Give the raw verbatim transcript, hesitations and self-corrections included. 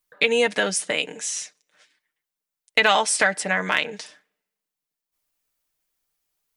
any of those things. It all starts in our mind.